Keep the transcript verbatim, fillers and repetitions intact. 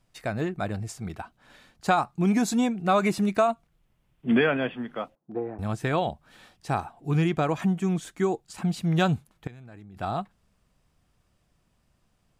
시간을 마련했습니다. 자, 문 교수님 나와 계십니까? 네, 안녕하십니까? 네. 안녕하세요. 자, 오늘이 바로 한중수교 삼십 년 되는 날입니다.